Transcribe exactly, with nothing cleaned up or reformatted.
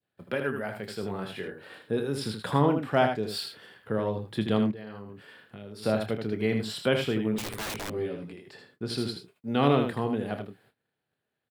better graphics than last year. This is common practice, Carl, to dumb down uh, this aspect of the game, especially when it's right out of the gate. This is not uncommon. It happens